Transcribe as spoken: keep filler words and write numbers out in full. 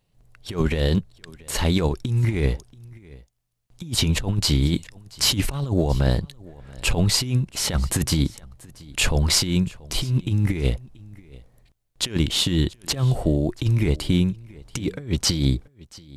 有人才有音乐。疫情冲击启发了我们重新想自己，重新听音乐。这里是江湖音乐厅第二季。